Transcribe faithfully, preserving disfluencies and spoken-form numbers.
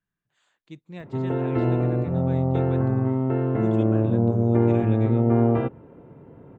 कितनी अच्छे-अच्छे लाइट्स लगे रहते हैं ना भाई कि एक बार तू कुछ भी पहन ले तू हीरो ही लगेगा।